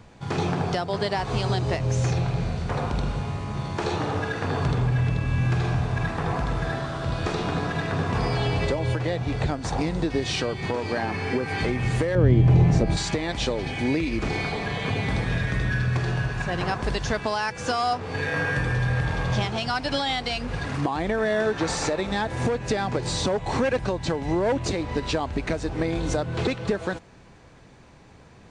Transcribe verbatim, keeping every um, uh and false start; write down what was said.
Doubled it at the Olympics. Don't forget, he comes into this short program with a very substantial lead. Setting up for the triple axel. Can't hang on to the landing. Minor error, just setting that foot down, but so critical to rotate the jump because it means a big difference.